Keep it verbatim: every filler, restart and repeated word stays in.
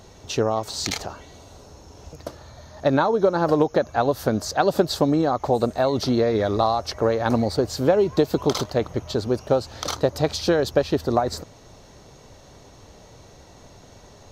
Giraffaceta. And now we're going to have a look at elephants. Elephants for me are called an L G A, a large grey animal. So it's very difficult to take pictures with because their texture, especially if the light's